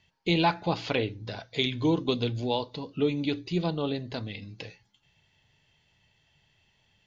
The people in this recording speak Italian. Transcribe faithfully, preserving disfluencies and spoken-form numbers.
E l'acqua fredda e il gorgo del vuoto lo inghiottivano lentamente.